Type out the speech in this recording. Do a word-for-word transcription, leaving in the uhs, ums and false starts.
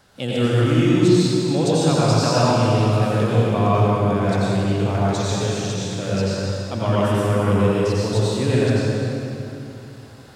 And the reviews, most of the time I was telling you that I don't bother going back to the higher subscriptions because I'm already familiar with it.